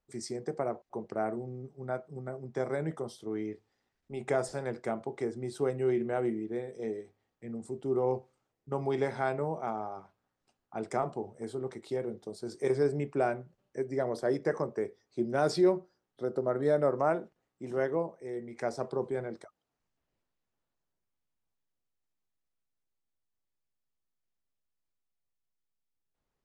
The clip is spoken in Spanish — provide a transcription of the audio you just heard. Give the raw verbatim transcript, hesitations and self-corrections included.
suficiente para comprar un, una, una, un terreno y construir mi casa en el campo, que es mi sueño, irme a vivir eh, en un futuro no muy lejano a, al campo. Eso es lo que quiero. Entonces, ese es mi plan. Es, digamos, ahí te conté. Gimnasio, retomar vida normal y luego eh, mi casa propia en el campo.